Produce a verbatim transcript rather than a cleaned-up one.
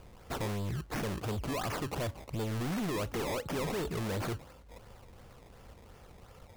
som, som, som giver Afrika nogle muligheder. Det, det er også en masse